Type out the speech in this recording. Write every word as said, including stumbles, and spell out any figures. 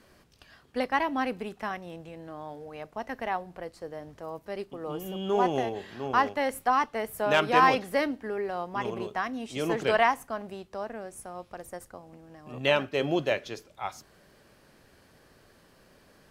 Plecarea Marii Britanii din U E poate crea un precedent periculos? Nu, poate nu. alte state să ia temut. exemplul Marii nu, Britanii și să-și dorească în viitor să părăsească Uniunea Europeană? Ne-am temut de acest aspect.